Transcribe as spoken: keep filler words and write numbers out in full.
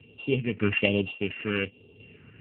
He had a percentage for sure.